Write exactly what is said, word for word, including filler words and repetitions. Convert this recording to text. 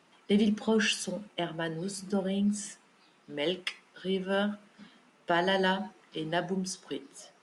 Les villes proches sont Hermanusdorings, Melk River, Palala et Naboomspruit.